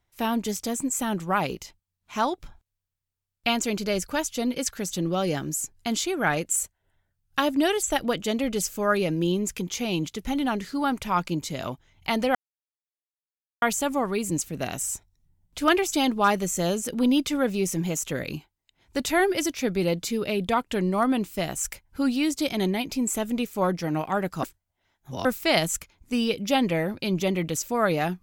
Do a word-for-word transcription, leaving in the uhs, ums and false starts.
Found just doesn't sound right. Help? Answering today's question is Kristen Williams, and she writes, I've noticed that what gender dysphoria means can change depending on who I'm talking to, and there are several reasons for this. To understand why this is, we need to review some history. The term is attributed to a Doctor Norman Fiske, who used it in a nineteen seventy-four journal article. For Fiske, the gender in gender dysphoria